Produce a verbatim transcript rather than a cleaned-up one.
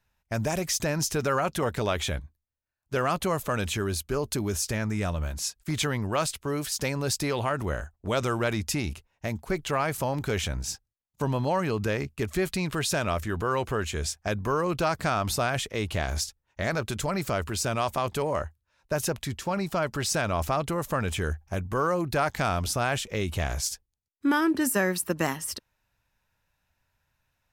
And that extends to their outdoor collection. Their outdoor furniture is built to withstand the elements, featuring rust-proof stainless steel hardware, weather-ready teak, and quick-dry foam cushions. For Memorial Day, get fifteen percent off your Burrow purchase at burrow.com slash ACAST and up to twenty-five percent off outdoor. That's up to twenty-five percent off outdoor furniture at burrow.com slash ACAST. Mom deserves the best.